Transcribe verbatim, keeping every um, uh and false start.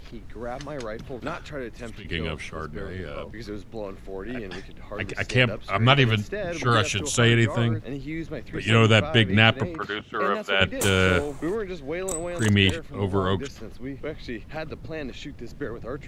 he grabbed my rifle, not try to attempt Speaking to kill of Chardonnay, uh, because it was blowing forty, and we could hardly I, I can't. Up I'm not even Instead, sure I should say anything. And he used my but you know that big Napa producer of that uh, so we weren't just wailing away creamy over oak. We actually had the plan to shoot this bear with archery.